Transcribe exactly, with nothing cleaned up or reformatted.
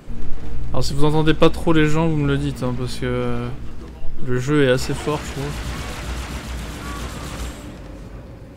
Alors si vous entendez pas trop les gens, vous me le dites, hein, parce que euh, le jeu est assez fort, je trouve.